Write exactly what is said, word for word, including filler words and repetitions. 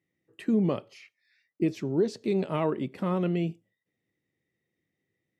too much. It's risking our economy